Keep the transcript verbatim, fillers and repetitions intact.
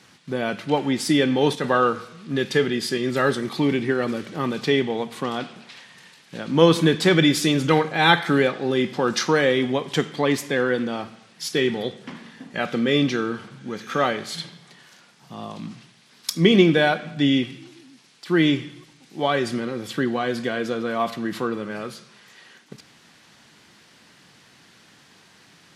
that what we see in most of our nativity scenes, ours included here on the on the table up front, uh, most nativity scenes don't accurately portray what took place there in the stable at the manger with Christ. Um, meaning that the three wise men, or the three wise guys as I often refer to them as,